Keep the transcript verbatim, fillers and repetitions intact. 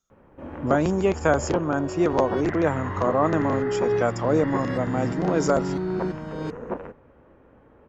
و این یک تأثیر منفی واقعی روی همکارانمان، شرکت‌هایمان و مجموع ظرفیت‌های